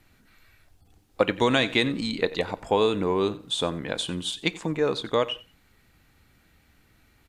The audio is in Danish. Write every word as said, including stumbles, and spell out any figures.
Og det bunder igen i, at jeg har prøvet noget, som jeg synes ikke fungerede så godt.